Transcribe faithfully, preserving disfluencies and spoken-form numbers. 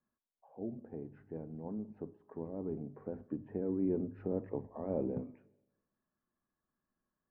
Homepage der Non-Subscribing Presbyterian Church of Ireland